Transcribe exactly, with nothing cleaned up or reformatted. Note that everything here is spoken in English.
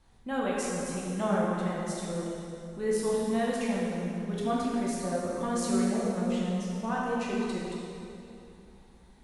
No, Excellency, no, returned the steward, with a sort of nervous trembling, which Monte Cristo, a connoisseur in all emotions, quietly attributed